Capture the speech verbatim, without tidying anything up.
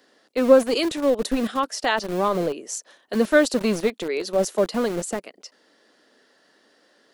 It was the interval between Hochstadt and Ramillies, and the first of these victories was foretelling the second.